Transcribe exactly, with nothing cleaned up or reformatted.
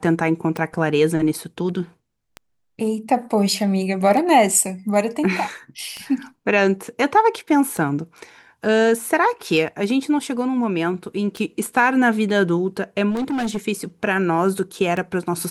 tentar encontrar clareza nisso tudo. Eita, poxa, amiga, bora nessa. Bora tentar. Pronto, eu tava aqui pensando, ah, será que a gente não chegou num momento em que estar na vida adulta é muito mais difícil pra nós do que era para os nossos